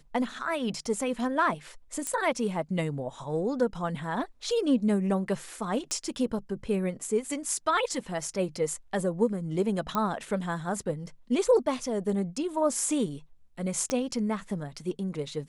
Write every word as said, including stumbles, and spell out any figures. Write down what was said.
and hide to save her life. Society had no more hold upon her. She need no longer fight to keep up appearances in spite of her status as a woman living apart from her husband. Little better than a divorcee, an estate anathema to the English of